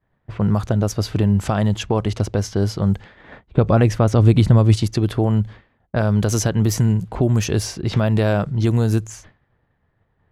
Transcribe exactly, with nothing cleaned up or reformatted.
und macht dann das, was für den Verein jetzt sportlich das Beste ist. Und ich glaube, Alex war es auch wirklich nochmal wichtig zu betonen, ähm, dass es halt ein bisschen komisch ist. Ich meine, der Junge sitzt